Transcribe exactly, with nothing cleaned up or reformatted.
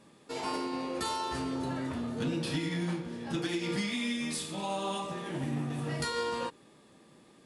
until the baby's father